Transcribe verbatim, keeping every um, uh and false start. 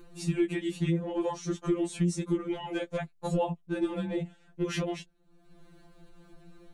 Si le qualifié, en revanche, ce que l'on suit, c'est que le monde croît d'année en année, nous change.